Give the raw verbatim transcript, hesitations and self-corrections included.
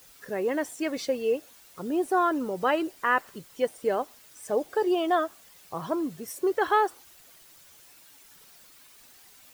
क्रयणस्य विषये Amazon mobile app इत्यस्य सौकर्येण अहं विस्मितः अस्मि।